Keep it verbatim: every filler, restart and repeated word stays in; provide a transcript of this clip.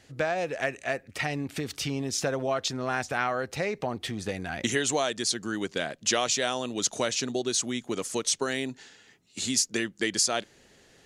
bed at, at ten fifteen instead of watching the last hour of tape on Tuesday night. Here's why I disagree with that. Josh Allen was questionable this week with a foot sprain. He's they they decided